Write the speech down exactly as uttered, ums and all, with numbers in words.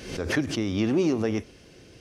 Türkiye yirmi yılda